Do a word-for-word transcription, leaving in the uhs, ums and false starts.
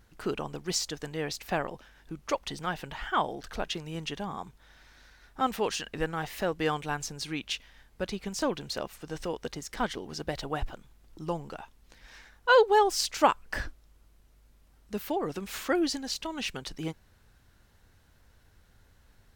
could on the wrist of the nearest feral, who dropped his knife and howled, clutching the injured arm. Unfortunately the knife fell beyond Lanson's reach, but he consoled himself with the thought that his cudgel was a better weapon. Longer. "Oh, well struck!" The four of them froze in astonishment at the